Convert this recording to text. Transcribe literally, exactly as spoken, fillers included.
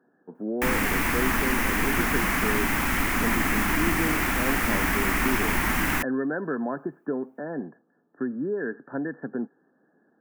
of war, inflation, and interest rate surge can be confusing and counterintuitive. And remember, markets don't end. For years, pundits have been